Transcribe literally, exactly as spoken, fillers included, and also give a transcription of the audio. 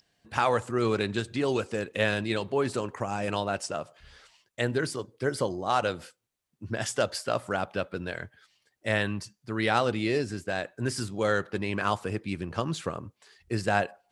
power through it and just deal with it. And, you know, boys don't cry and all that stuff. And there's a, there's a lot of messed up stuff wrapped up in there. And the reality is, is that, and this is where the name Alpha Hippie even comes from, is that